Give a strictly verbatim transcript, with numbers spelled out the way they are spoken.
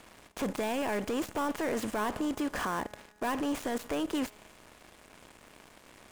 Today, our day sponsor is Rodney Ducat. Rodney says, thank you